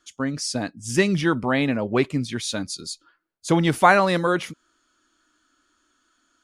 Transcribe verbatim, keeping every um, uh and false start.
spring scent zings your brain and awakens your senses. So when you finally emerge from